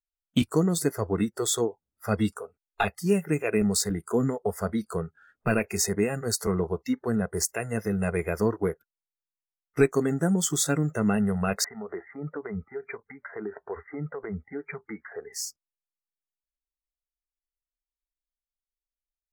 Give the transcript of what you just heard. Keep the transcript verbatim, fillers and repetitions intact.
Iconos de favoritos o favicon. Aquí agregaremos el icono o favicon para que se vea nuestro logotipo en la pestaña del navegador web. Recomendamos usar un tamaño máximo de ciento veintiocho píxeles por ciento veintiocho píxeles.